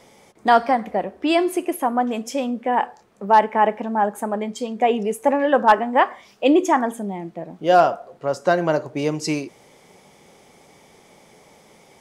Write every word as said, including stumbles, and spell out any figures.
నవకాంత్ గారు, పిఎంసికి సంబంధించి ఇంకా వారి కార్యక్రమాలకు సంబంధించి ఇంకా ఈ విస్తరణలో భాగంగా ఎన్ని ఛానల్స్ ఉన్నాయంటారు? యా, ప్రస్తుతానికి మనకు పిఎంసి